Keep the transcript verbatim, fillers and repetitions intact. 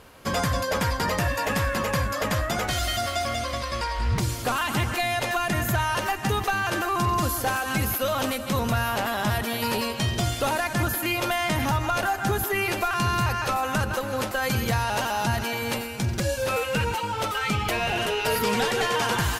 काहे के परेशान तू बालू साली सोनी कुमारी, तोहरा खुशी में हमारो खुशी बा, कल तू तैयारी।